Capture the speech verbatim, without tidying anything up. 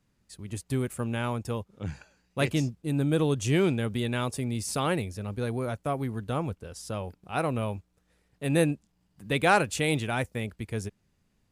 So we just do it from now until, like in, in the middle of June, they'll be announcing these signings, and I'll be like, well, I thought we were done with this. So I don't know. And then they got to change it, I think, because it,